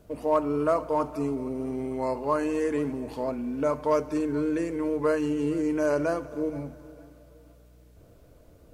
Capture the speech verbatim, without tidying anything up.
مخلقة وغير مخلقة لنبين لكم